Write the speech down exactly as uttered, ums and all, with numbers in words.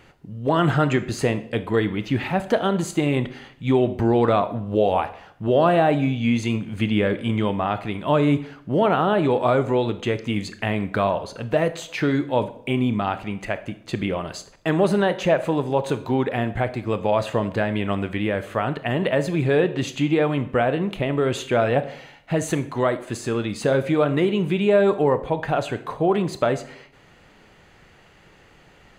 one hundred percent agree with. You have to understand your broader why. Why are you using video in your marketing? that is, what are your overall objectives and goals? That's true of any marketing tactic, to be honest. And wasn't that chat full of lots of good and practical advice from Damien on the video front? And as we heard, the studio in Braddon, Canberra, Australia, has some great facilities. So if you are needing video or a podcast recording space,